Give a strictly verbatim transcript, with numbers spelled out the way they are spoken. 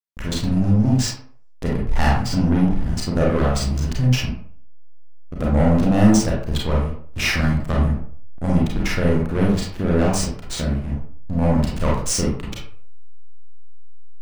Interesting movements, David patted some green pants without arousing his attention. But the moment a man stepped this way, he shrank from him, only to betray the greatest curiosity concerning him the moment he felt its safety.